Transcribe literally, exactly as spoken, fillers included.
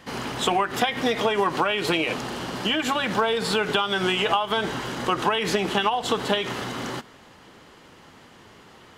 So we're technically, we're braising it. Usually braises are done in the oven, but braising can also take